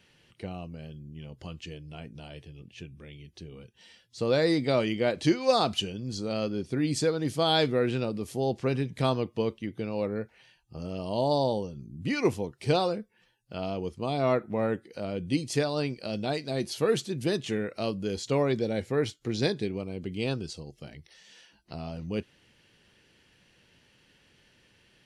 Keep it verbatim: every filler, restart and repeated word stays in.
come and, you know, punch in night night and it should bring you to it. So there you go. You got two options. Uh, the three seventy-five version of the full printed comic book you can order, uh, all in beautiful color, uh, with my artwork, uh, detailing uh, Night Knight's first adventure of the story that I first presented when I began this whole thing, uh, in which